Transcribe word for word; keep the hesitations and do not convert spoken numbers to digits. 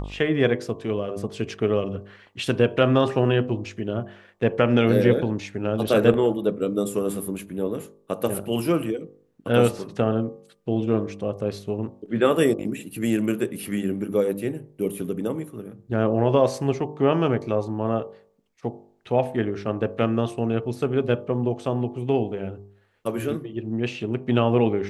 şey diyerek satıyorlardı, satışa çıkarıyorlardı. İşte depremden sonra yapılmış bina, depremden önce Ee, yapılmış bina. Mesela Hatay'da ne dep oldu depremden sonra satılmış binalar? Hatta yani, futbolcu öldü ya. evet, bir Hatayspor'da. tane futbolcu ölmüştü Hatayspor'un. O bina da yeniymiş. iki bin yirmi birde iki bin yirmi bir gayet yeni. Dört yılda bina mı yıkılır ya? Yani ona da aslında çok güvenmemek lazım. Bana çok tuhaf geliyor şu an. Depremden sonra yapılsa bile deprem doksan dokuzda oldu yani. Tabii canım. yirmi yirmi beş yıllık binalar oluyor